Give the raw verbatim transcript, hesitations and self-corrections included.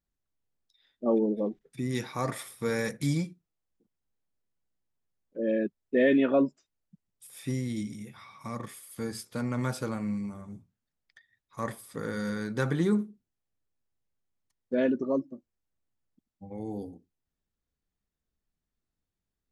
أول غلط. في حرف إي. آه، تاني غلط. في حرف، استنى مثلا، حرف دبليو. تالت غلطة. اوه.